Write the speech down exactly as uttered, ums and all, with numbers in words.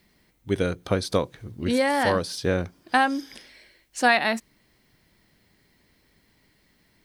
with a postdoc with yeah. forests. Yeah. Um. So I. I